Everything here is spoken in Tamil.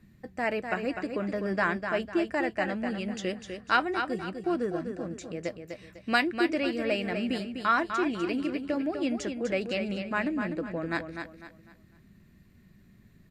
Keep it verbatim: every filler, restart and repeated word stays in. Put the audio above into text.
தாரை பகைத்துக் கொண்டதுதான் பைத்தியக்காரத்தனமோ என்று அவனுக்கு இப்போதுதான் தோன்றியது. மண் குதிரைகளை நம்பி ஆற்றில் இறங்கிவிட்டோமோ என்று கூட எண்ணி மனம் நொந்து போனான்.